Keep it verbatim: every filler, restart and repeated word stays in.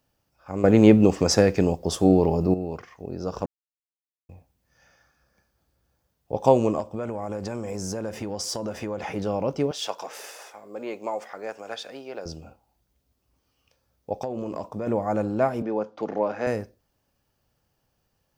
عمالين يبنوا في مساكن وقصور ودور ويزخرفوا. وقوم أقبلوا على جمع الزلف والصدف والحجارة والشقف، عمالين يجمعوا في حاجات ملاش أي لازمة. وقوم أقبلوا على اللعب والترهات،